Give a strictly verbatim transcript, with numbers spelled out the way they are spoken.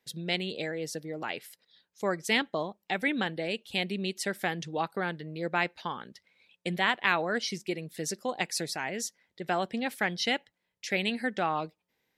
many areas of your life. For example, every Monday, Candy meets her friend to walk around a nearby pond. In that hour, she's getting physical exercise, developing a friendship, training her dog,